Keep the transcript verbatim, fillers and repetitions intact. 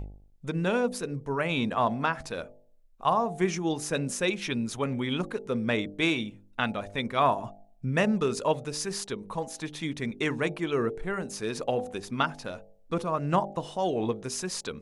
The nerves and brain are matter. Our visual sensations when we look at them may be, and I think are, members of the system constituting irregular appearances of this matter, but are not the whole of the system.